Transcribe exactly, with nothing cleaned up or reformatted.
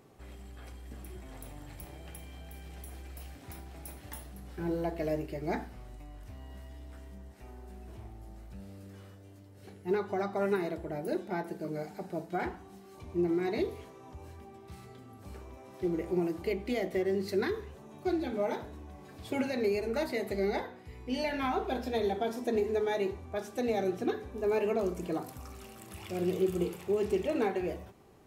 நல்லா கிளறிக்கங்க. ஏன்னா கொல கொலன்னு ஆயிடக்கூடாது, பார்த்துக்கோங்க. அப்பப்போ இந்த மாதிரி இப்படி உங்களுக்கு கெட்டியாக தெரிஞ்சுச்சுன்னா கொஞ்சம் போல் சுடு தண்ணி இருந்தால் சேர்த்துக்கோங்க. இல்லைன்னாலும் பிரச்சனை இல்லை. பச்சை தண்ணி இந்த மாதிரி பச்சை தண்ணி இருந்துச்சுன்னா இந்த மாதிரி கூட ஊற்றிக்கலாம். பாருங்கள், இப்படி ஊற்றிட்டு நடுவே